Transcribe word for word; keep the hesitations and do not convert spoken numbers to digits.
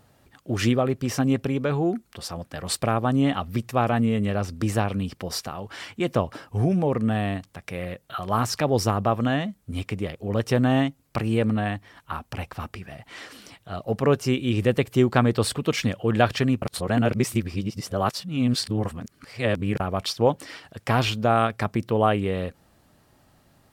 Užívali písanie príbehu, to samotné rozprávanie a vytváranie neraz bizarných postav. Je to humorné, také láskavo zábavné, niekedy aj uletené, príjemné a prekvapivé. Oproti ich detektívkam je to skutočne odľahčený Každá kapitola je